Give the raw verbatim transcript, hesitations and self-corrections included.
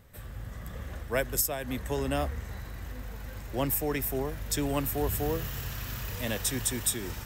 Right beside me pulling up, one forty-four, two one four four, and a two two two.